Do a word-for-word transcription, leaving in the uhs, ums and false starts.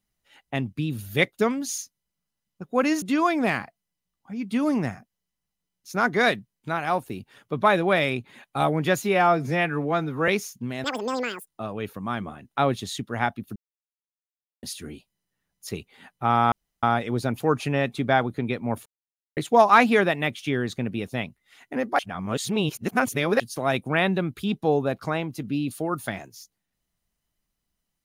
and be victims? Like, what is doing that? Why are you doing that? It's not good. It's not healthy. But by the way, uh, when Jesse Alexander won the race, man, that was a million miles away from my mind. I was just super happy for mystery. Let's see. Uh, uh, it was unfortunate. Too bad we couldn't get more race. Well, I hear that next year is going to be a thing. And it now most me. It's like random people that claim to be Ford fans.